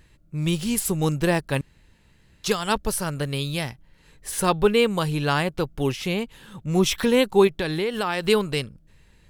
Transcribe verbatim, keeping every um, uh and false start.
मिगी समुंदरै कंढै जाना पसंद नेईं ऐ। सभनें महिलाएं ते पुरशें मुश्कलें कोई टल्ले लाए दे होंदे न।